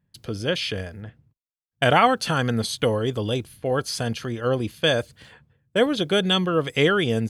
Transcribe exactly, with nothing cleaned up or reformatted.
position. At our time in the story, the late fourth century, early fifth, there was a good number of Arians